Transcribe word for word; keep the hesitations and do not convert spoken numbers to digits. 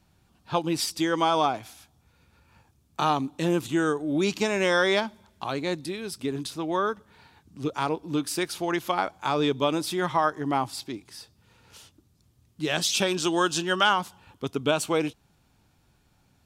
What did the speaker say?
Help me steer my life. Um, and if you're weak in an area, all you got to do is get into the Word. Luke six forty-five, out of the abundance of your heart, your mouth speaks. Yes, change the words in your mouth, but the best way to